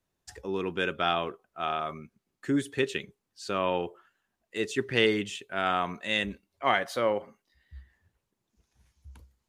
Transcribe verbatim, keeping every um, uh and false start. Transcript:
a little bit about um, Kuz pitching. So it's your page. Um, and all right, so